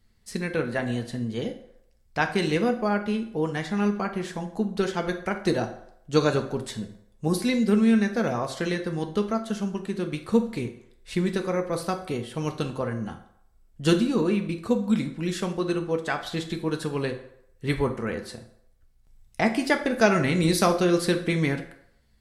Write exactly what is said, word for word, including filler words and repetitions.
Senator জানিয়েছেন যে তাকে লেবার পার্টি ও ন্যাশনাল পার্টির সংক্ষুব্ধ সাবেক প্রার্থীরা যোগাযোগ করছেন। মুসলিম ধর্মীয় নেতারা অস্ট্রেলিয়াতে মধ্যপ্রাচ্য সম্পর্কিত বিক্ষোভকে সীমিত করার প্রস্তাবকে সমর্থন করেন না, যদিও এই বিক্ষোভগুলি পুলিশ সম্পদের উপর চাপ সৃষ্টি করেছে বলে রিপোর্ট রয়েছে। একই চাপের কারণে নিউ সাউথ ওয়েলসের প্রিমিয়ার